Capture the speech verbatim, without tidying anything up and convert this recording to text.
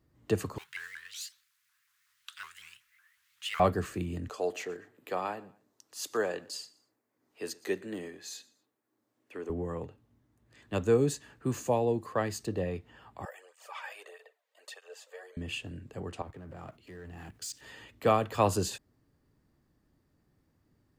difficult of the geography and culture, God spreads his good news through the world. Now, those who follow Christ today are invited into this very mission that we're talking about here in Acts. God causes